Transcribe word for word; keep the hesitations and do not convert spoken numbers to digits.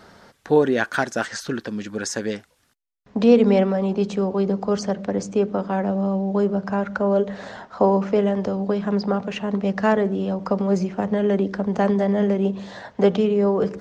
پور یا قرض اخیستلو ته مجبوره سوې. ډېرې مېرمنې دي چې هغوی د کور سرپرستي په غاړه وه، هغوی به کار کول، خو فعلا د هغوی هم زما په شان بېکاره دي او کم وظیفه نه لري، کم دنده نه لري. د ډېر یو